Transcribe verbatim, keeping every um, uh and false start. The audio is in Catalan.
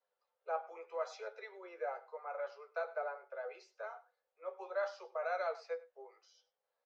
La puntuació atribuïda com a resultat de l'entrevista no podrà superar els set punts.